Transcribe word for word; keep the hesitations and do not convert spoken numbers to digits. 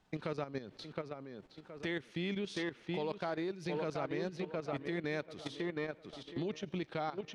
em casamento, em casamento, em casamento. Ter filhos, ter filhos, colocar eles em casamentos, em casamento, e ter netos, e ter netos, multiplicar, multiplicar